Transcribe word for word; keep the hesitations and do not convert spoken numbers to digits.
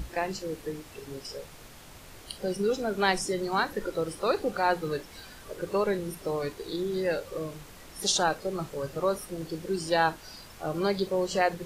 заканчивать родительство все. То есть нужно знать все нюансы, которые стоит указывать, а которые не стоит. И э, в США кто находится? Родственники, друзья. Многие получают